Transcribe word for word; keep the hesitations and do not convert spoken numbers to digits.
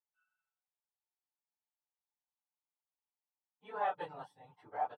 You have been listening to Rabbit